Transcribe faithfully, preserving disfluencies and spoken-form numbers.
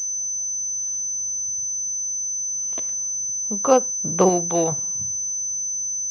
год дубу